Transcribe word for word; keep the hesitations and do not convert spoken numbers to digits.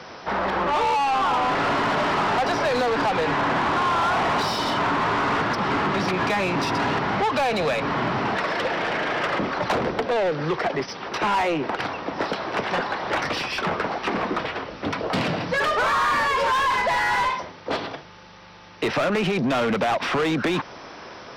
Oh. I just didn't know we're coming. Shh. He's engaged. We'll go anyway. Oh, look at this tie. Surprise! If only he'd known about free beef.